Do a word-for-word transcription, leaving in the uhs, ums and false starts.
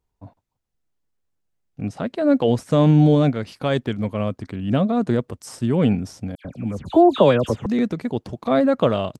でも最近はなんかおっさんもなんか控えてるのかなっていうけど、田舎だとやっぱ強いんですね。でも福岡はやっぱそれで言うと結構都会だから